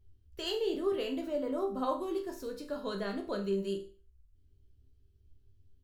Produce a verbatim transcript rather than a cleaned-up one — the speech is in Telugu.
తేనీరు రెండువేలలో భౌగోళిక సూచిక హోదాను పొందింది.